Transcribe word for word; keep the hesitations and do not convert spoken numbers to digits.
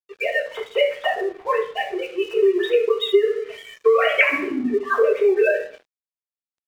to get up to six, seven points technically, you was able to write that, that looking good.